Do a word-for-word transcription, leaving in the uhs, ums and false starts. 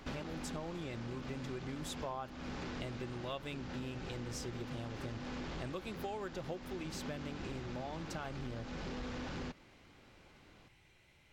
Hamiltonian, moved into a new spot and been loving being in the city of Hamilton and looking forward to hopefully spending a long time here